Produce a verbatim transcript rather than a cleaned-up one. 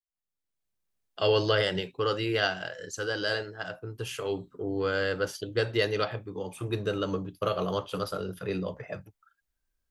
اه والله يعني الكرة دي سادة اللي قال انها أفلام الشعوب، وبس بجد يعني الواحد بيبقى مبسوط جدا لما بيتفرج على ماتش مثلا الفريق اللي هو بيحبه.